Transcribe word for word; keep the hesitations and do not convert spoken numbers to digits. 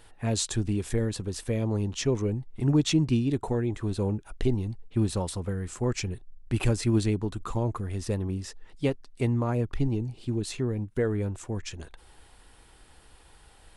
as to the affairs of his family and children, in which indeed, according to his own opinion, he was also very fortunate, because he was able to conquer his enemies, yet, in my opinion, he was herein very unfortunate.